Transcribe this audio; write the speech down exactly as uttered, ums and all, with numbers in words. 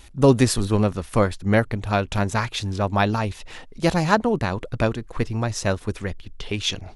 Though this was one of the first mercantile transactions of my life, yet I had no doubt about acquitting myself with reputation.